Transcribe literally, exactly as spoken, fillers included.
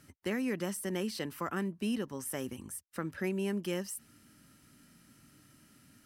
They're your destination for unbeatable savings, from premium gifts